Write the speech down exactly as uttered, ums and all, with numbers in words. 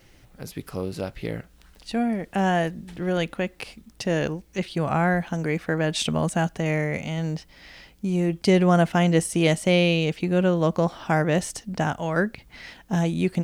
as we close up here? Sure. Uh, really quick, to if you are hungry for vegetables out there and you did want to find a C S A, if you go to local harvest dot org, uh, you can